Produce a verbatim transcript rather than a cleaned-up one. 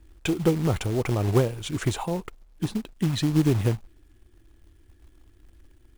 It don't matter what a man wears if his heart isn't easy within him.